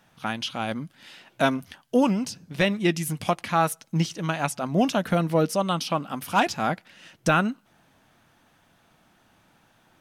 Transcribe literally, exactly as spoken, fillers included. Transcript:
reinschreiben. Ähm, und wenn ihr diesen Podcast nicht immer erst am Montag hören wollt, sondern schon am Freitag, dann